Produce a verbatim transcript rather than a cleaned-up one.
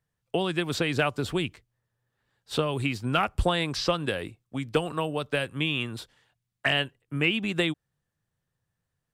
All he did was say he's out this week. So he's not playing Sunday. We don't know what that means. And maybe they